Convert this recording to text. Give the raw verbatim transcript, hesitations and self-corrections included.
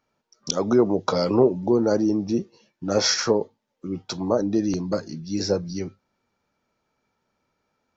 Naguye mu kantu ubwo nari ndi na show bituma ndirimba ibyiza bye.